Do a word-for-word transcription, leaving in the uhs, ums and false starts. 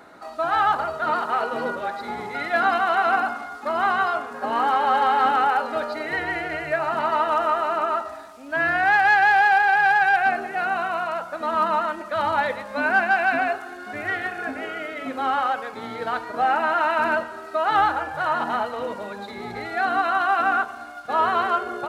Santa Lucia, Santa